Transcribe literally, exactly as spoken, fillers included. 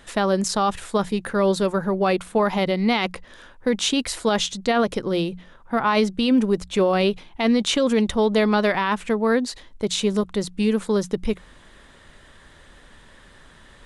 fell in soft, fluffy curls over her white forehead and neck. Her cheeks flushed delicately, her eyes beamed with joy, and the children told their mother afterwards that she looked as beautiful as the picture.